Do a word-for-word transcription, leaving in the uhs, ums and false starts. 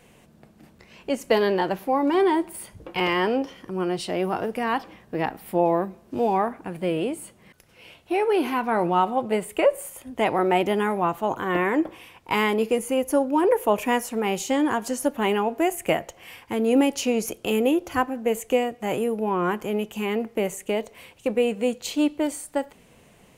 It's been another four minutes, and I'm going to show you what we've got. We got four more of these. Here we have our waffle biscuits that were made in our waffle iron, and you can see it's a wonderful transformation of just a plain old biscuit. And you may choose any type of biscuit that you want, any canned biscuit. It could be the cheapest that